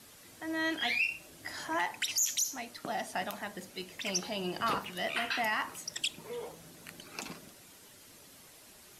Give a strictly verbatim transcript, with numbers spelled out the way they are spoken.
And then I cut my twist. I don't have this big thing hanging off of it like that.